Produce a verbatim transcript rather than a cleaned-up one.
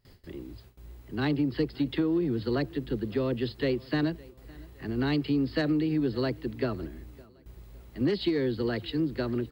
In nineteen sixty-two, he was elected to the Georgia State Senate, and in nineteen seventy, he was elected governor. In this year's elections, Governor